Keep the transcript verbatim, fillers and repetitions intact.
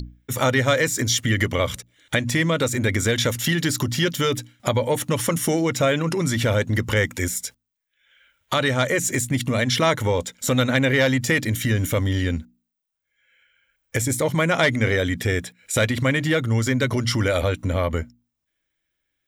A D H S ins Spiel gebracht. Ein Thema, das in der Gesellschaft viel diskutiert wird, aber oft noch von Vorurteilen und Unsicherheiten geprägt ist. A D H S ist nicht nur ein Schlagwort, sondern eine Realität in vielen Familien. Es ist auch meine eigene Realität, seit ich meine Diagnose in der Grundschule erhalten habe.